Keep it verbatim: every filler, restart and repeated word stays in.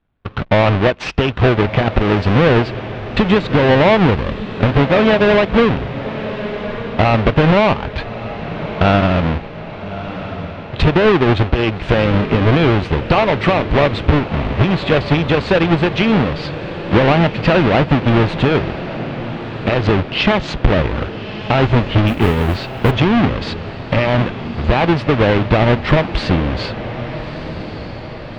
on what stakeholder capitalism is to just go along with it and think, oh yeah, they're like me. Um, but they're not. Um, today there's a big thing in the news that Donald Trump loves Putin. He's just, he just said he was a genius. Well, I have to tell you, I think he is too. As a chess player, I think he is a genius. And that is the way Donald Trump sees